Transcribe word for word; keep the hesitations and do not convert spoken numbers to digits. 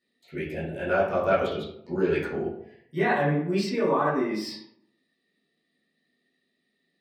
weekend, and I thought that was just really cool. Yeah, I mean, we see a lot of these